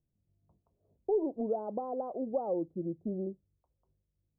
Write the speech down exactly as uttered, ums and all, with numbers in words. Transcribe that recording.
Urukpuru agbaala ugwu a okirikiri.